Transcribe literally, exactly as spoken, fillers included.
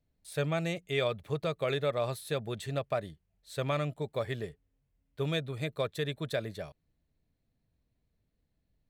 ସେମାନେ ଏ ଅଦ୍ଭୁତ କଳିର ରହସ୍ୟ ବୁଝି ନ ପାରି ସେମାନଙ୍କୁ କହିଲେ, ତୁମେ ଦୁହେଁ କଚେରିକୁ ଚାଲିଯାଅ ।